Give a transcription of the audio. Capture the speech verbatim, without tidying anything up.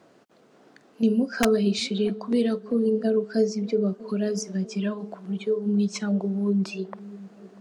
Ntimukabahishire kubera ko ingaruka z'ibyo bakora zibageraho ku buryo bumwe cyangwa ubundi.